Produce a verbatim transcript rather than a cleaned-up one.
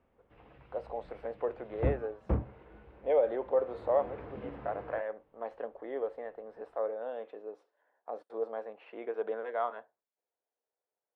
com as construções portuguesas. Meu, ali o pôr do sol é muito bonito, cara. A praia é mais tranquila, assim, né? Tem os restaurantes, as, as ruas mais antigas, é bem legal, né?